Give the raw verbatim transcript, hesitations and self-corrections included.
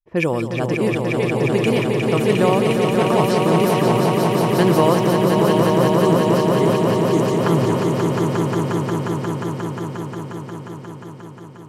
föråldrade uttryck och begrepp av förlaget och avstånd ifrån, men vad i annan.